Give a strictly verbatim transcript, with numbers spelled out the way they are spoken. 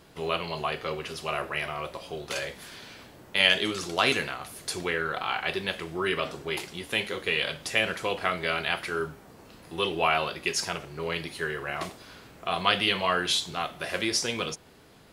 eleven one LiPo, which is what I ran on it the whole day. And it was light enough to where I, I didn't have to worry about the weight. You think, okay, a ten or twelve pound gun, after a little while, it gets kind of annoying to carry around. Uh, my D M R is not the heaviest thing, but it's